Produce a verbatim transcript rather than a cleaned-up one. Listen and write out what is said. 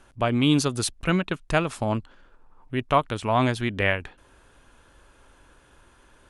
By means of this primitive telephone, we talked as long as we dared.